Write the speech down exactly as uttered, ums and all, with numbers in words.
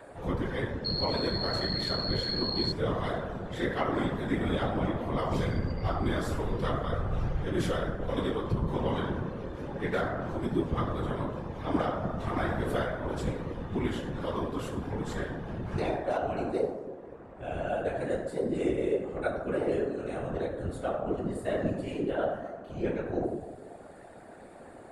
গতিকে কলেজের কাছে হিসাব বেশি নোটিশ দেওয়া হয়, সে কারণে এদিকে আলমারি খোলা হলে আগ্নেয়াস্ত্র উদ্ধার হয়। এ বিষয়ে কলেজের অধ্যক্ষ বলেন, এটা খুবই দুর্ভাগ্যজনক। আমরা থানায় এফআইআর করেছি, পুলিশ তদন্ত শুরু করেছে। একটা আলমারিতে দেখা যাচ্ছে যে হঠাৎ করে মানে আমাদের একজন স্টাফ বলে যে স্যার নিচে এটা কি একটা খুব